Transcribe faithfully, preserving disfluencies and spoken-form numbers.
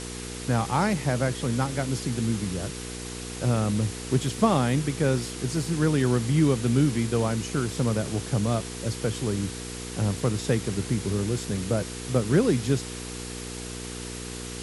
Now, I have actually not gotten to see the movie yet, um, which is fine because this isn't really a review of the movie, though I'm sure some of that will come up, especially uh, for the sake of the people who are listening. But, but really just